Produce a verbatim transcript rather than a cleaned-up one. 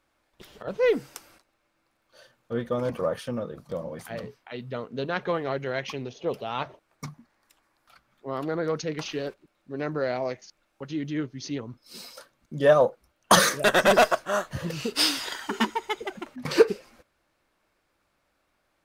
Are they? Are we going their direction, or are they going away from I, them? I don't. They're not going our direction. They're still dark. Well, I'm gonna go take a shit. Remember, Alex, what do you do if you see them? Yell.